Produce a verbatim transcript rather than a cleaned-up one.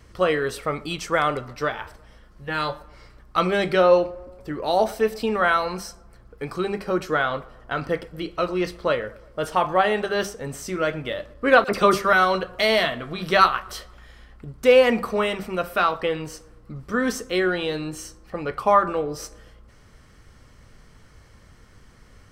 players from each round of the draft. Now, I'm going to go through all fifteen rounds, including the coach round, and pick the ugliest player. Let's hop right into this and see what I can get. We got the coach round, and we got Dan Quinn from the Falcons, Bruce Arians from the Cardinals,